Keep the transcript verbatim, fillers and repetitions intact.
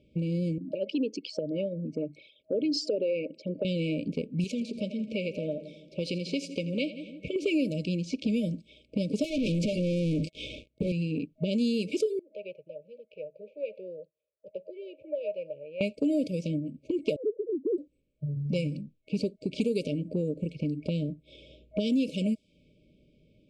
는 낙인이 찍히잖아요. 이제 어린 시절에 잠깐의 이제 미성숙한 상태에서 자신의 실수 때문에 평생의 낙인이 찍히면 그냥 그 사람의 인생이 거의 많이 훼손되게 된다고 생각해요. 그 후에도 어떤 꿈을 품어야 될 나이에 꿈을 더 이상 품게 네, 계속 그 기록에 남고 그렇게 되니까 많이 가능